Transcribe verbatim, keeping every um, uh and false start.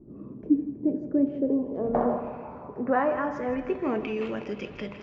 Okay, next question. Um, do I ask everything or do you want to take turns?